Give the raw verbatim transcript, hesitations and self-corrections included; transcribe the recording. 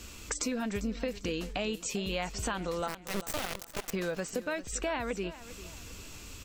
two hundred fifty A T F Sandal two of us are both scaredy.